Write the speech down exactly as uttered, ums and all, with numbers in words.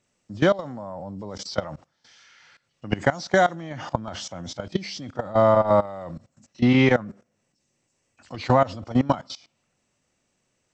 делом, он был офицером американской армии, он наш с вами соотечественник. И очень важно понимать,